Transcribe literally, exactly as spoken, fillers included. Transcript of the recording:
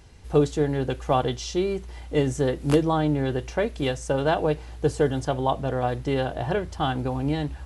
posterior near the carotid sheath? Is it midline near the trachea? So that way the surgeons have a lot better idea ahead of time going in